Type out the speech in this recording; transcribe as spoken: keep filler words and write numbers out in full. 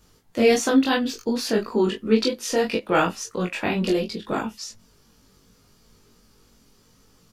They are sometimes also called rigid circuit graphs or triangulated graphs.